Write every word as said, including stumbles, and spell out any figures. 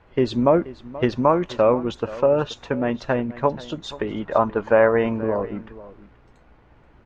His, mo his motor was the first to maintain constant speed under varying load.